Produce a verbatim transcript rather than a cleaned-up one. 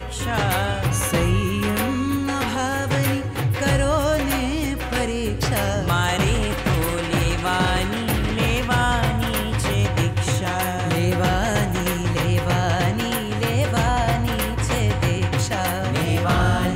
संयम भावनी करो ने परीक्षा मारे तो लेवानी लेवानी छे दीक्षा लेवानी लेवानी लेवानी छे दीक्षा लेवानी